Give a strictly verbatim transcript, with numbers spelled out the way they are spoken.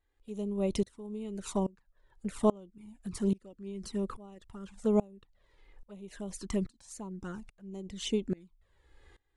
He then waited for me in the fog, and followed me until he got me into a quiet part of the road, where he first attempted to sandbag and then to shoot me.